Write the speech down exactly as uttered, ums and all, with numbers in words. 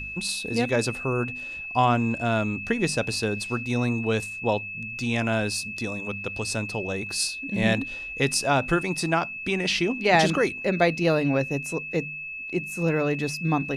As yep. you guys have heard on um, previous episodes, we're dealing with, well, Deanna is dealing with the placental lakes, mm-hmm. and it's uh, proving to not be an issue, yeah, which is great. And by dealing with, it's it it's literally just monthly